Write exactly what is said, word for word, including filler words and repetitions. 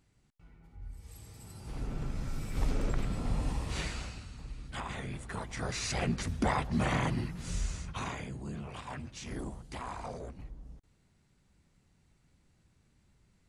I've got your scent, Batman. I will hunt you down.